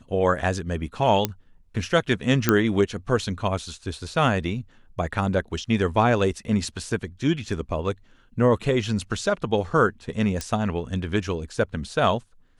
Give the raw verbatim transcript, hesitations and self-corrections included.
or as it may be called, constructive injury which a person causes to society by conduct which neither violates any specific duty to the public nor occasions perceptible hurt to any assignable individual except himself,